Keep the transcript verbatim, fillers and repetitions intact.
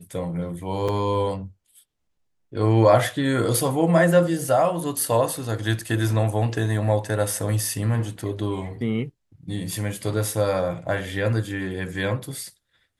Então, eu vou. Eu acho que eu só vou mais avisar os outros sócios. Acredito que eles não vão ter nenhuma alteração em cima de todo, Sim. em cima de toda essa agenda de eventos.